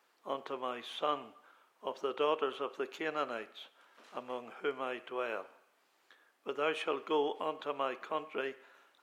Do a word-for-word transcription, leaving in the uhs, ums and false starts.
unto my son of the daughters of the Canaanites, among whom I dwell. But thou shalt go unto my country,